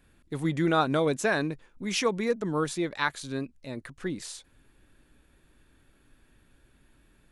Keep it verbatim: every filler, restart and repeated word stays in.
If we do not know its end, we shall be at the mercy of accident and caprice.